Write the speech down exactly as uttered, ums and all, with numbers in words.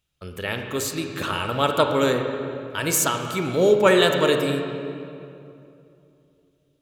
संत्र्यांक कसली घाण मारता पळय आनी सामकीं मोंव पडल्यांत मरे तीं.